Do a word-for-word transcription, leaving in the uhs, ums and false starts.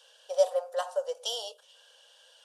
y de reemplazo de ti.